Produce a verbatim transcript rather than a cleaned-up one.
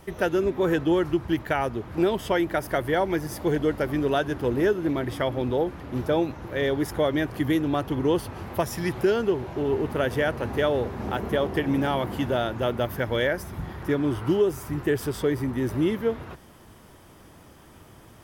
Está dando um corredor duplicado, não só em Cascavel, mas esse corredor está vindo lá de Toledo, de Marechal Rondon. Então, é o escoamento que vem do Mato Grosso, facilitando o, o trajeto até o, até o terminal aqui da, da, da Ferroeste. Temos duas interseções em desnível.